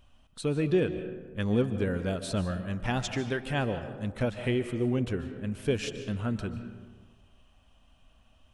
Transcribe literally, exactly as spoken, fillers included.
So they did, and lived there that summer, and pastured their cattle, and cut hay for the winter, and fished and hunted.